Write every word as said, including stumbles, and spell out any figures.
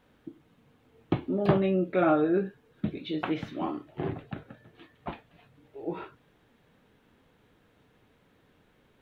Morning Glow, which is this one. Oh.